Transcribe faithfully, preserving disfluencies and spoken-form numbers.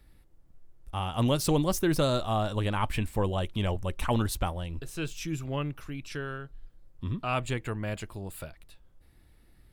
Uh, unless so, unless there's a uh, like an option for like you know like counter spelling. It says choose one creature, mm-hmm. object, or magical effect.